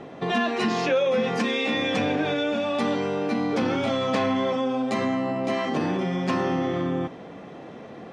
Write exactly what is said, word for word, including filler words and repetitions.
Have to show it to you. Ooh, ooh.